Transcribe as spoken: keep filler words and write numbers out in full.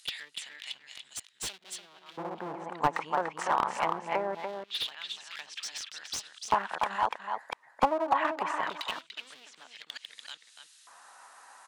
heard something that must something like a bird song, and very like suppressed whispers, laughter, help, help, a little happy sound.